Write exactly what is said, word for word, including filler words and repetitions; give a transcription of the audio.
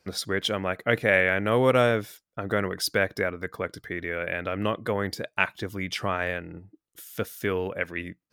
the Switch, I'm like, okay, I know what I've I'm going to expect out of the Collectopedia, and I'm not going to actively try and fulfill every